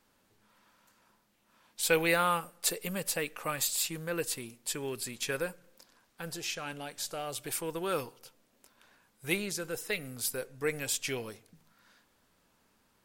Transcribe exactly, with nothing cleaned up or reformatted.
So we are to imitate Christ's humility towards each other and to shine like stars before the world. These are the things that bring us joy.